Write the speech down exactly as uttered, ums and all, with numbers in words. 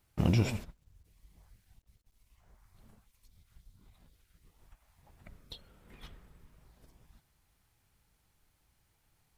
No, giusto.